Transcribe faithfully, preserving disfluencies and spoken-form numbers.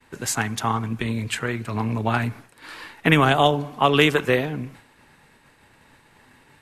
at the same time and being intrigued along the way. Anyway, I'll, I'll leave it there. And